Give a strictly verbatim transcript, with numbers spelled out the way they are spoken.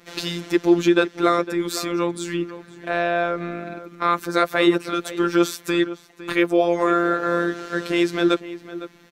puis t'es pas obligé de te planter aussi aujourd'hui. Euh, en faisant faillite, là, tu peux juste prévoir un, un, un quinze mille de